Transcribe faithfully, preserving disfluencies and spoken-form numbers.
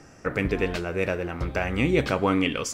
de repente de la ladera de la montaña y acabó en el océano.